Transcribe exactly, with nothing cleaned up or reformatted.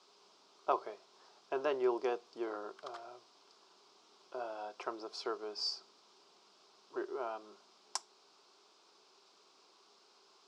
Okay, and then you'll get your uh, uh, terms of service. Um,